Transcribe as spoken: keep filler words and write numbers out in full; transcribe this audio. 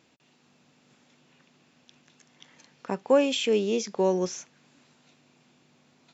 какой еще есть голос